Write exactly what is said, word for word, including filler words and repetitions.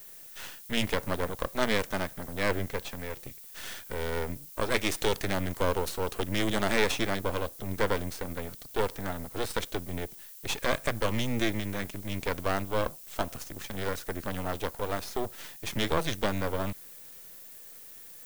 Minket, magyarokat nem értenek, meg a nyelvünket sem értik. Az egész történelmünk arról szólt, hogy mi ugyan a helyes irányba haladtunk, de velünk szemben jött a történelem, az összes többi nép, és ebben mindig mindenki minket bántva fantasztikusan illeszkedik a nyomásgyakorlás szó, és még az is benne van,